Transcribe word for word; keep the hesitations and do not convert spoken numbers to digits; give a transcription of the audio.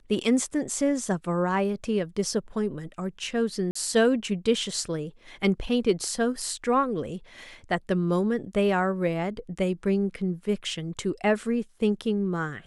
The instances of variety of disappointment are chosen so judiciously and painted so strongly that the moment they are read, they bring conviction to every thinking mind.